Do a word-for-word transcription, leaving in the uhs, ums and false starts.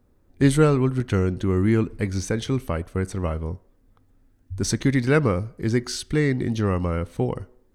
Israel will return to a real existential fight for its survival. The security dilemma is explained in Jeremiah four.